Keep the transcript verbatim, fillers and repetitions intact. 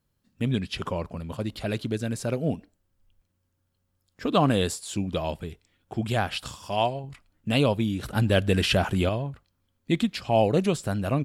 نمیدونه چه کار کنه، میخواد یک کلکی بزنه سر اون. چو دانست سودابه کو گشت خار، نیاویخت اندر دل شهریار. یکی چاره جست اندران